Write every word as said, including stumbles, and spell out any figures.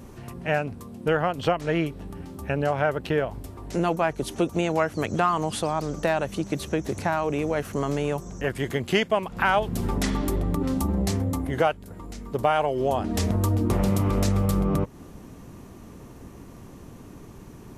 and they're hunting something to eat, and they'll have a kill. Nobody could spook me away from McDonald's, so I don't doubt if you could spook a coyote away from a meal. If you can keep them out, you got the battle won.